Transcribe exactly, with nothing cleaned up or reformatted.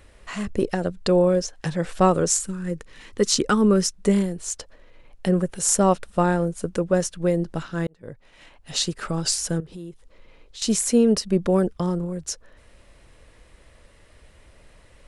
happy out of doors at her father's side that she almost danced, and with the soft violence of the west wind behind her as she crossed some heath, she seemed to be borne onwards,